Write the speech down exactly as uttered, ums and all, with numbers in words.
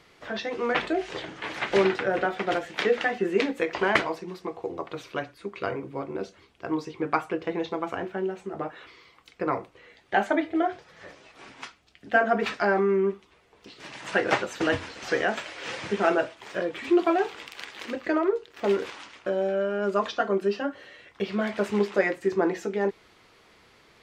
verschenken möchte. Und äh, dafür war das jetzt hilfreich. Die sehen jetzt sehr klein aus. Ich muss mal gucken, ob das vielleicht zu klein geworden ist. Dann muss ich mir basteltechnisch noch was einfallen lassen. Aber genau, das habe ich gemacht. Dann habe ich, ähm, ich zeige euch das vielleicht zuerst, habe ich noch einmal äh, Küchenrolle mitgenommen von äh, Saugstark und Sicher. Ich mag das Muster jetzt diesmal nicht so gern.